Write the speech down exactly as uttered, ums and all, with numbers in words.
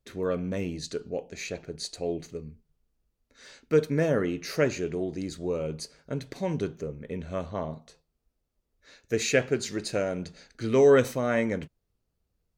were amazed at what the shepherds told them. But Mary treasured all these words and pondered them in her heart. The shepherds returned, glorifying and